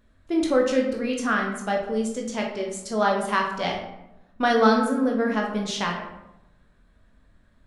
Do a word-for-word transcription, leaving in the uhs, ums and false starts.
Been tortured three times by police detectives till I was half dead. My lungs and liver have been shattered.